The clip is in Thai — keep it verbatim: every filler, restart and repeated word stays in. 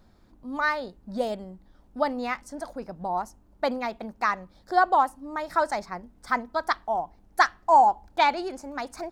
ไม่เย็นวันนี้ฉันจะคุยกับบอสเป็นไงเป็นกันคือบอสไม่เข้าใจฉันฉันก็จะออกจะออกแกได้ยินฉันไหมฉัน